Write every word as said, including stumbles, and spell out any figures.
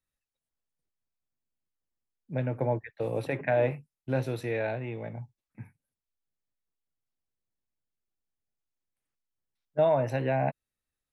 Bueno, como que todo se cae, la sociedad y bueno. No, esa ya.